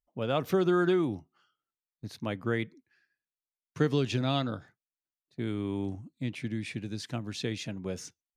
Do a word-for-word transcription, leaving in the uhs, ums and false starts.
without further ado, it's my great privilege and honor to introduce you to this conversation with